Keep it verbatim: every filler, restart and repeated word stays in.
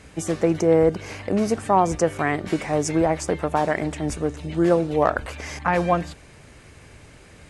that they did. Music for All is different because we actually provide our interns with real work. I once